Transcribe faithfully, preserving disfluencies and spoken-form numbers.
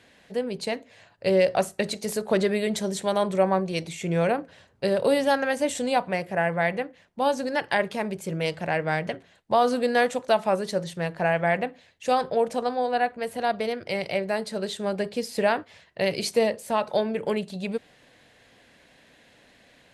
için, eee, as açıkçası koca bir gün çalışmadan duramam diye düşünüyorum. Eee, o yüzden de mesela şunu yapmaya karar verdim. Bazı günler erken bitirmeye karar verdim. Bazı günler çok daha fazla çalışmaya karar verdim. Şu an ortalama olarak mesela benim eee, evden çalışmadaki sürem eee, işte saat on bir on iki gibi